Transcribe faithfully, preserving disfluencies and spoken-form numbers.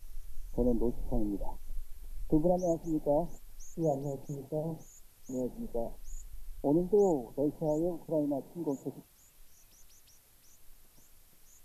저는 노식상입니다. 두 분 안녕하십니까? 예, 안녕하십니까? 안녕하십니까? 오늘도 러시아의 우크라이나 침공 소식